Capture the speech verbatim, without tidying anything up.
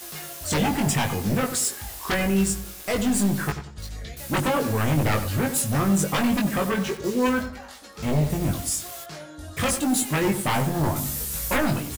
So you can tackle nooks, crannies, edges, and curves without worrying about drips, runs, uneven coverage, or anything else. Custom Spray five in one. Only